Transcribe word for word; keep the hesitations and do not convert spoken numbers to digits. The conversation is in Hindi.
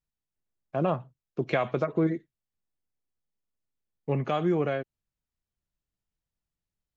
है ना? तो क्या पता कोई उनका भी हो रहा है।